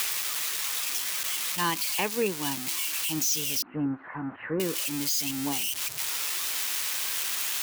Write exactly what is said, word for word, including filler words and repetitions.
Not everyone can see his dreams come true in the same way.